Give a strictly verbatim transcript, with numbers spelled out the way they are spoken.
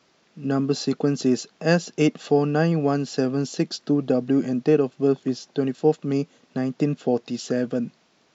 Number Sequence is S eight four nine one seven six two W and date of birth is twenty fourth May nineteen forty seven